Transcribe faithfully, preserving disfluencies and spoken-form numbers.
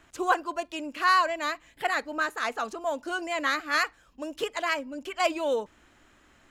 ชวนกูไปกินข้าวด้วยนะขนาดกูมาสายสองชั่วโมงครึ่งเนี่ยนะฮะมึงคิดอะไรมึงคิดอะไรอยู่